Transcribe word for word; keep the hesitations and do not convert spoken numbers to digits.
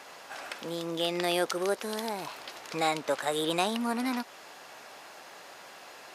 人間の欲望とはなんと限りないものなの。